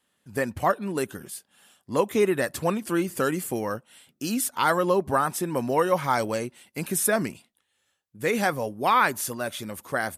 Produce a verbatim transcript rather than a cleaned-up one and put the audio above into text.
than Parton Liquors, located at twenty-three thirty-four East Irelo Bronson Memorial Highway in Kissimmee. They have a wide selection of craft